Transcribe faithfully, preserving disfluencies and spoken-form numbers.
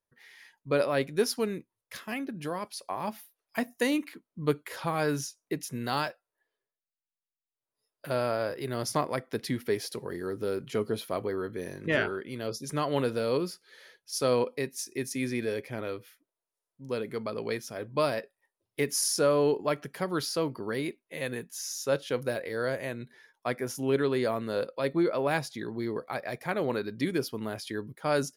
But like this one kind of drops off, I think, because it's not, uh, you know, it's not like the Two-Face story or the Joker's Five-Way Revenge, yeah. or you know, it's, it's not one of those. So it's it's easy to kind of let it go by the wayside. But it's so like the cover's so great, and it's such of that era, and like it's literally on the like we last year we were I, I kind of wanted to do this one last year because